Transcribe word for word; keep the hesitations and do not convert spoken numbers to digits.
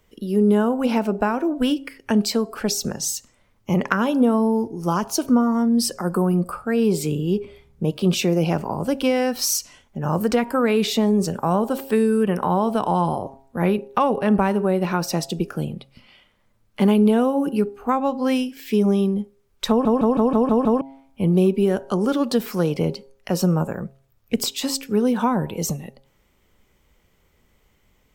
You know, we have about a week until Christmas, and I know lots of moms are going crazy making sure they have all the gifts and all the decorations and all the food and all the all, right? Oh, and by the way, the house has to be cleaned. And I know you're probably feeling total, total, total, total, and maybe a, a little deflated as a mother. It's just really hard, isn't it?